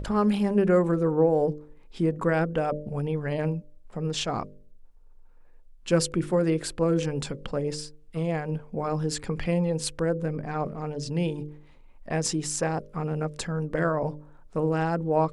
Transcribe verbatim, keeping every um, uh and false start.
Tom handed over the roll he had grabbed up when he ran from the shop. Just before the explosion took place, and while his companion spread them out on his knee, as he sat on an upturned barrel, the lad walked